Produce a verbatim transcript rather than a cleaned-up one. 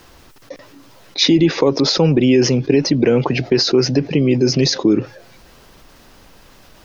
Tire fotos sombrias em preto e branco de pessoas deprimidas no escuro.